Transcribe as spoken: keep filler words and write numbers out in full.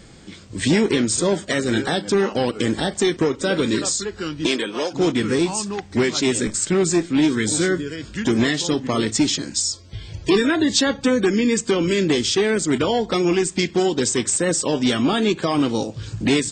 view himself as an actor or an active protagonist in the local debates, which is exclusively reserved to national politicians. In another chapter, the Minister Mende shares with all Congolese people the success of the Amani Carnival. This